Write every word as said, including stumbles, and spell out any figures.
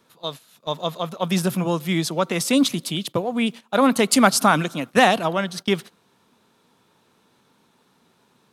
of, of, of, of these different worldviews, or what they essentially teach. But what we, I don't want to take too much time looking at that. I want to just give